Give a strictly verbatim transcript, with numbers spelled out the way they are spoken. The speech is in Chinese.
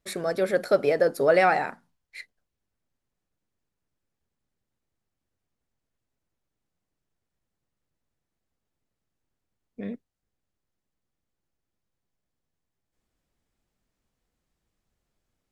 什么就是特别的佐料呀？嗯